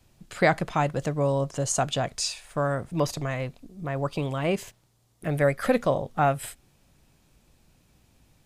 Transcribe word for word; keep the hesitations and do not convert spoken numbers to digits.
preoccupied with the role of the subject for most of my, my working life. I'm very critical of